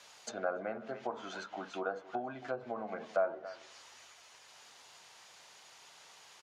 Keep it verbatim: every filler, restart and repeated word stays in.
internacionalmente por sus esculturas públicas monumentales.